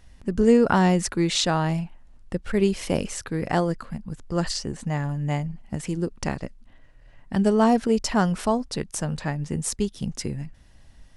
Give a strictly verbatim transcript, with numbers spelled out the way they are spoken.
The blue eyes grew shy, the pretty face grew eloquent with blushes now and then as he looked at it, and the lively tongue faltered sometimes in speaking to it.